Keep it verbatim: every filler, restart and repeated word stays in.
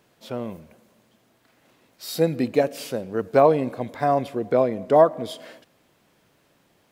its own. Sin begets sin. Rebellion compounds rebellion. Darkness